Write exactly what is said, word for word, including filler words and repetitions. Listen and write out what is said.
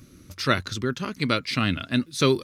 track, because we were talking about China. And so